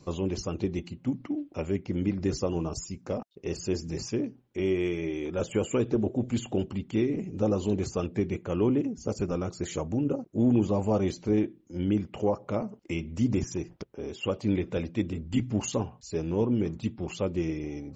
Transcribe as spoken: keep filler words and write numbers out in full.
la zone de santé de Kitutu avec mille deux cent quatre-vingt-six cas S S D C. Et la situation était beaucoup plus compliquée dans la zone de santé de Kalole, ça c'est dans l'axe Chabunda, où nous avons enregistré mille trois cas et dix décès, soit une létalité de dix pour cent. C'est énorme, mais dix pour cent des